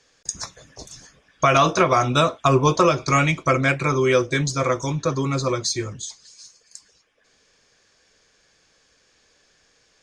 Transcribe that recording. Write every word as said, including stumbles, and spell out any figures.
Per altra banda, el vot electrònic permet reduir el temps de recompte d'unes eleccions.